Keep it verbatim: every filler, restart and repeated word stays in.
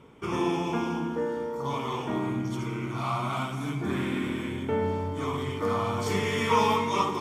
걸어온 줄 알았는데 여기까지 온 것도